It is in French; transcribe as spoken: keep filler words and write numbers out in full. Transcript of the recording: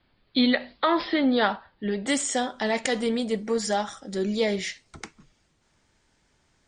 Il enseigna le dessin à l'Académie des beaux-arts de Liège.